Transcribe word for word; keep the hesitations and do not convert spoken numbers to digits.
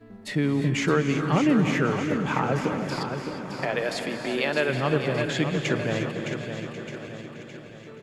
to ensure the uninsured deposits at S V B and at another bank, Signature Bank,